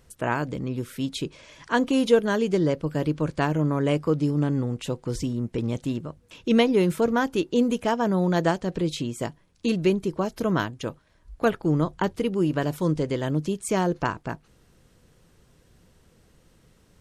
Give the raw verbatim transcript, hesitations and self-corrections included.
strade, negli uffici. Anche i giornali dell'epoca riportarono l'eco di un annuncio così impegnativo. I meglio informati indicavano una data precisa, il ventiquattro maggio. Qualcuno attribuiva la fonte della notizia al Papa.